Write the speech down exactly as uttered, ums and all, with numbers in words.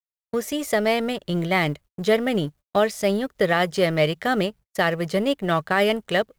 उसी समय में इंग्लैंड, जर्मनी और संयुक्त राज्य अमेरिका में सार्वजनिक नौकायन क्लब